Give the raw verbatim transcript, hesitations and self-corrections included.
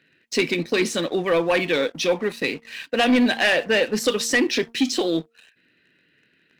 taking place in, over a wider geography. But I mean, uh, the, the sort of centripetal